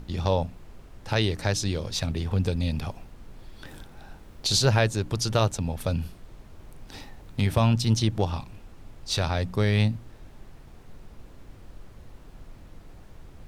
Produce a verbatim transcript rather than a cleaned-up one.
以后，他也开始有想离婚的念头，只是孩子不知道怎么分。女方经济不好，小孩归